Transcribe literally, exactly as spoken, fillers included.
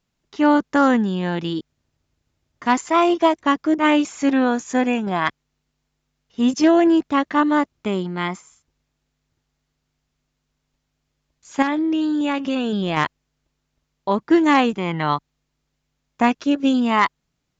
響等により火災が拡大する恐れが非常に高まっています。山林野原や屋外での焚き火や